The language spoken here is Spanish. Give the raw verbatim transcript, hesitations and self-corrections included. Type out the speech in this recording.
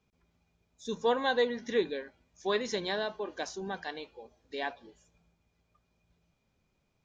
Su forma Devil Trigger fue diseñada por Kazuma Kaneko de Atlus.